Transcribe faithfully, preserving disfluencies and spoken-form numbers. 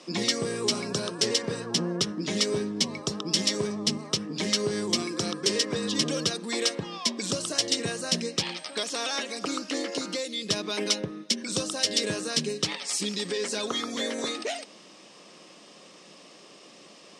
Ndiwe wanga baby, ndiwe, ndiwe, ndiwe wanga baby. Chitonda gwira, zosatira zake, kasaranga kinkinki geni ndabanga, zosatira zake, sindibeza wi wi wi.